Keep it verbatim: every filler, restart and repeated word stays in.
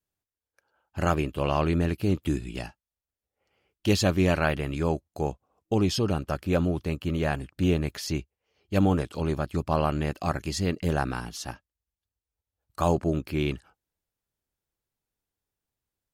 Ravintola oli melkein tyhjä. Kesävieraiden joukko oli sodan takia muutenkin jäänyt pieneksi, ja monet olivat jo palanneet arkiseen elämäänsä. Kaupunkiin